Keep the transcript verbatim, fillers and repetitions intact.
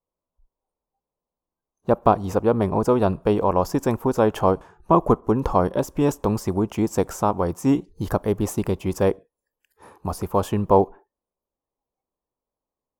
一百二十一名澳洲人被俄羅斯政府制裁，包括本台 S B S 董事會主席薩維茲以及 A B C 嘅主席。莫斯科宣布